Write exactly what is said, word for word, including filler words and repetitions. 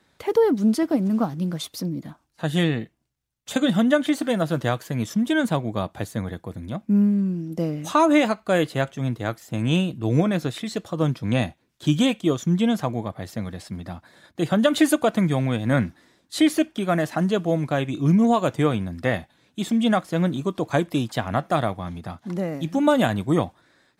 태도에 문제가 있는 거 아닌가 싶습니다. 사실 최근 현장 실습에 나선 대학생이 숨지는 사고가 발생을 했거든요. 음, 네. 화훼학과에 재학 중인 대학생이 농원에서 실습하던 중에 기계에 끼어 숨지는 사고가 발생을 했습니다. 근데 현장 실습 같은 경우에는 실습 기간에 산재보험 가입이 의무화가 되어 있는데 이 숨진 학생은 이것도 가입되어 있지 않았다라고 합니다. 네. 이뿐만이 아니고요.